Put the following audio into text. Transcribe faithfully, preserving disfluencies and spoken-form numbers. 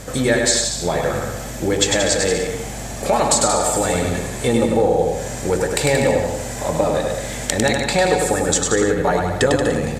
E X lighter, which has a quantum style flame in the bowl with a candle above it. And that candle flame is created by dumping